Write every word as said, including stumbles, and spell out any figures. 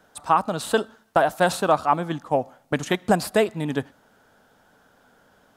partnerne selv, der fastsætter rammevilkår, men du skal ikke blande staten ind i det.